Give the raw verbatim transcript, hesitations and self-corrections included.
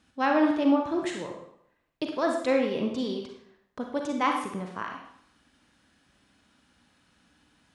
Why were not they more punctual? It was dirty indeed, but what did that signify?